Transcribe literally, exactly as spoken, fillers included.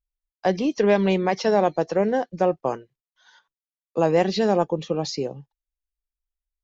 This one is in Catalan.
Allí trobem la imatge de la patrona del pont, la Verge de la Consolació.